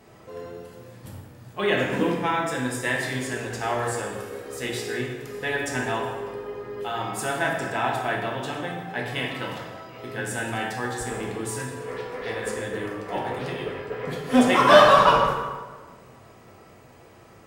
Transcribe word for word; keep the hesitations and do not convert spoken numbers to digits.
Oh yeah, the balloon pods and the statues and the towers of stage three, they have ten health. Um, so if I have to dodge by double jumping, I can't kill them. Because then my torch is going to be boosted, and it's going to do... Oh, I continue. Take that.